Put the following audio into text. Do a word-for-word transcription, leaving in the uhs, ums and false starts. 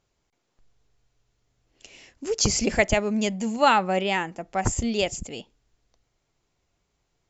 вычисли хотя бы мне два варианта последствий